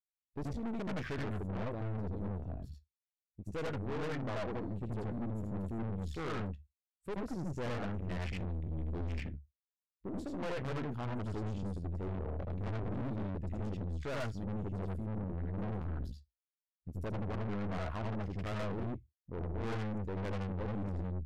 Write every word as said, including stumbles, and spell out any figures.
This can become a trigger for meltdowns at meal times. Instead of worrying about what your kids are eating from the food you served, focus instead on connection and communication. Bring some lighthearted conversations to the table about how alleviate the tension and stress many kids are feeling during meal times. Instead of wondering about how much your child ate, or worrying if they let any babies in,